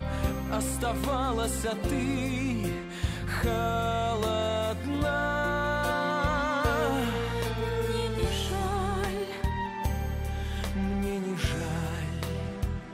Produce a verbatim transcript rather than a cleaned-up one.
Оставалась ты холодна. Мне не жаль, мне не жаль.